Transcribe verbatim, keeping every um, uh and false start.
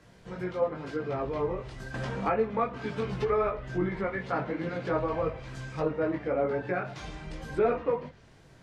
मध्ये जाऊन हजर राहावं आणि मग तिथून पुढे पोलिसांनी तातडीनं त्याबाबत हालचाली कराव्या. त्या जर तो